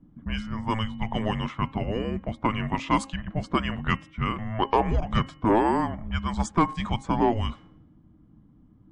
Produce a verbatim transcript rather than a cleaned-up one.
jest związanych z drugą wojną światową, powstaniem warszawskim i powstaniem w getcie. A mur getta, jeden z ostatnich ocalałych